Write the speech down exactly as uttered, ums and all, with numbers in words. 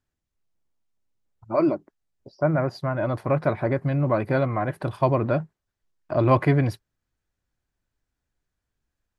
هقول لك. استنى بس اسمعني، انا اتفرجت على حاجات منه بعد كده لما عرفت الخبر ده، اللي هو كيفن